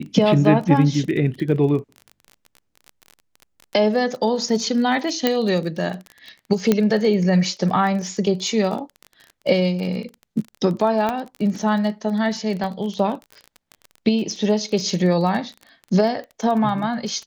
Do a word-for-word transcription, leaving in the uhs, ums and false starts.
Ya İçinde zaten dediğin şu, gibi entrika dolu. evet o seçimlerde şey oluyor bir de. Bu filmde de izlemiştim. Aynısı geçiyor. Ee, b- Bayağı internetten her şeyden uzak bir süreç geçiriyorlar ve Hı hı. tamamen işte